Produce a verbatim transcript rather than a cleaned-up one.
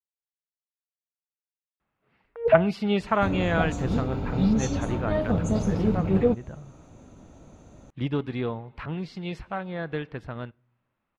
당신이 사랑해야 할 대상은 당신의 자리가 아니라 당신의 사람들입니다. 리더들이요, 당신이 사랑해야 될 대상은